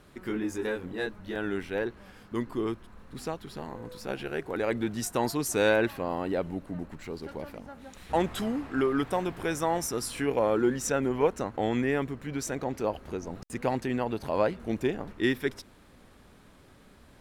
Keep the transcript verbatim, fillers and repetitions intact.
que les élèves mettent bien le gel. Donc euh, tout ça, tout ça, tout ça à gérer, quoi. Les règles de distance au self, il hein, y a beaucoup, beaucoup de choses quoi, à faire. En tout, le, le temps de présence sur euh, le lycée Annevotte, on est un peu plus de cinquante heures présents. C'est quarante et une heures de travail, comptez. Hein. Et effectivement,